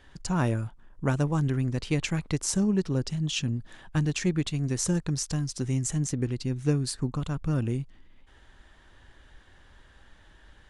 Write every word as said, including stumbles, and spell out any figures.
Tyr, rather wondering that he attracted so little attention, and attributing the circumstance to the insensibility of those who got up early,